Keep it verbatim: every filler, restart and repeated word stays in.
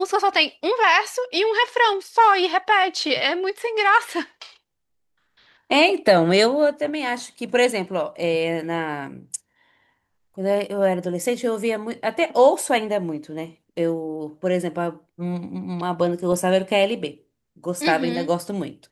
música só tem um verso e um refrão só, e repete. É muito sem graça. É, então, eu também acho que, por exemplo, ó, é, na, quando eu era adolescente, eu ouvia muito, até ouço ainda muito, né? Eu, por exemplo, a- um- uma banda que eu gostava era o K L B. Gostava, ainda Uhum. gosto muito.